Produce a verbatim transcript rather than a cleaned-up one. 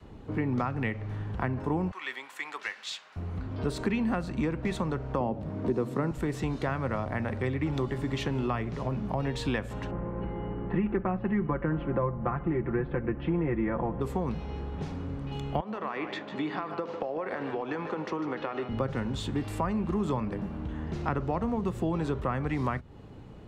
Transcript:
fingerprint magnet and prone to leaving fingerprints. The screen has earpiece on the top with a front-facing camera and a L E D notification light on, on its left. Three capacitive buttons without backlight rest at the chin area of the phone. On the right, we have the power and volume control metallic buttons with fine grooves on them. At the bottom of the phone is a primary mic